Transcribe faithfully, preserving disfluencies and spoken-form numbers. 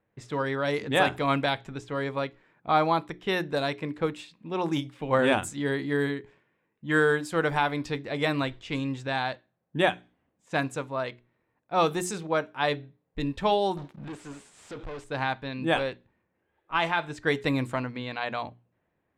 story, right? It's yeah. like going back to the story of like, oh, I want the kid that I can coach Little League for. Yeah. It's, you're you're you're sort of having to again like change that yeah sense of like, oh, this is what I've been told this is supposed to happen, yeah. but I have this great thing in front of me and I don't